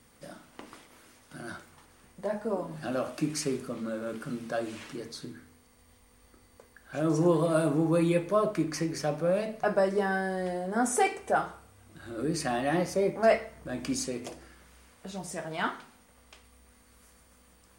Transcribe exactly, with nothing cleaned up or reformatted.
Voilà. D'accord. Alors, qui que c'est comme, euh, comme taille qu'il y a dessus? Alors, vous ne euh, voyez pas qui que c'est que ça peut être? Ah ben, il y a un insecte. Ah, oui, c'est un insecte. Ouais. Ben, qui c'est? J'en sais rien.